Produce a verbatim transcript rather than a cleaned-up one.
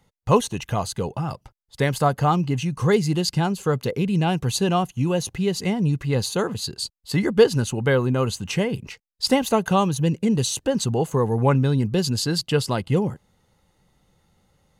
Postage costs go up. Stamps dot com gives you crazy discounts for up to eighty-nine percent off U S P S and U P S services, so your business will barely notice the change. Stamps dot com has been indispensable for over one million businesses just like yours.